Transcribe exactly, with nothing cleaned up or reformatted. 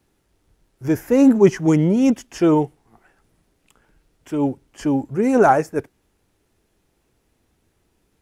the thing which we need to, to, to realize that